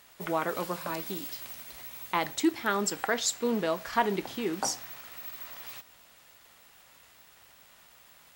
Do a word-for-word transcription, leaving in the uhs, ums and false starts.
water over high heat. Add two pounds of fresh spoonbill cut into cubes,